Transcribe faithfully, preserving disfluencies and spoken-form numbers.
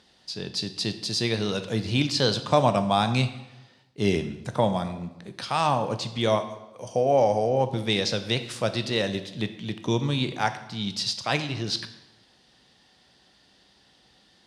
til, til, til, til sikkerhed. Og i det hele taget, så kommer der mange, øh, der kommer mange krav, og de bliver hårdere og hårdere, bevæger sig væk fra det der lidt, lidt, lidt gummiagtige tilstrækkelighedskrav,